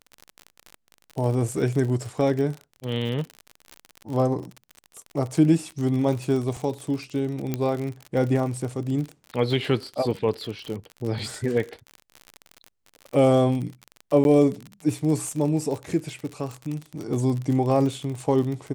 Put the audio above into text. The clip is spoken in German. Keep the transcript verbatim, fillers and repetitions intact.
Oh, das ist echt eine gute Frage, Mhm. weil natürlich würden manche sofort zustimmen und sagen, ja, die haben es ja verdient. Also ich würde Aber, sofort zustimmen, sag ich direkt. ähm, aber ich muss, man muss auch kritisch betrachten, also die moralischen Folgen,